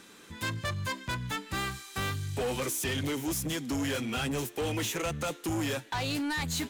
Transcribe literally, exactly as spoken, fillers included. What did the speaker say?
Повар сельмы в ус не дуя нанял в помощь рататуя. А иначе